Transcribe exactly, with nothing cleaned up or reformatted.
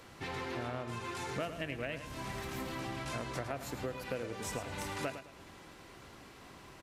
Um, well, anyway, uh, perhaps it works better with the slides. But